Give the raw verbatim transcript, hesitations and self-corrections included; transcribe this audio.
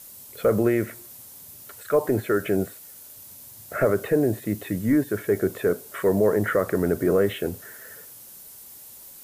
So I believe sculpting surgeons have a tendency to use the phaco tip for more intraocular manipulation.